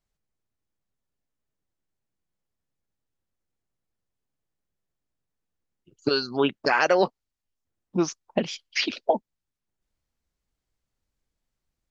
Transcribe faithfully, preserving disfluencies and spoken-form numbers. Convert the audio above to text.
Eso es muy caro. Es carísimo.